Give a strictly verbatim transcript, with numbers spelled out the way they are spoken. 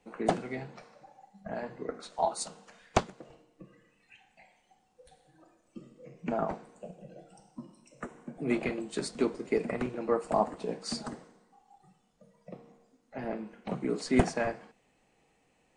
Increase it again. That works. Awesome. Now we can just duplicate any number of objects, and what you'll see is that